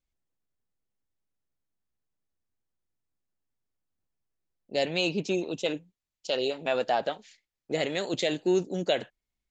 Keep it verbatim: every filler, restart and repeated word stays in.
घर में एक ही चीज उछल, चलिए मैं बताता हूँ। घर में उछल कूद तुम कर